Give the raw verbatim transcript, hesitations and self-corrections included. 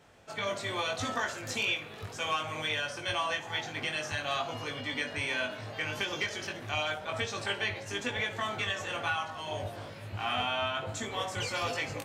Let's go to a two-person team. So um, when we uh, submit all the information to Guinness, and uh, hopefully we do get the uh, get an official gift certificate, uh, official certificate certificate from Guinness in about oh uh, two months or so. It takes